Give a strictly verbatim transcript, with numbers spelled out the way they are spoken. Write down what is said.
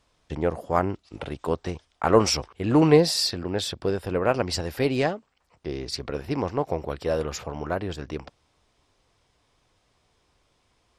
señor Juan Ricote Alonso. El lunes, el lunes se puede celebrar la misa de feria, que siempre decimos, ¿no?, con cualquiera de los formularios del tiempo